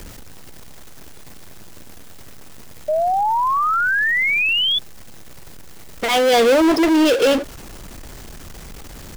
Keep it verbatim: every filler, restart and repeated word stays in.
नहीं यार, मतलब ये एक